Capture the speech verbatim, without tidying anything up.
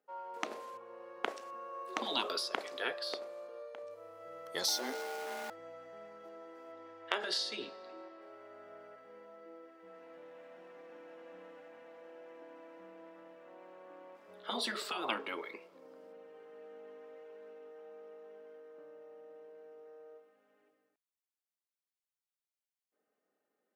Hold up a second, Dex. Yes, sir? Have a seat. How's your father doing?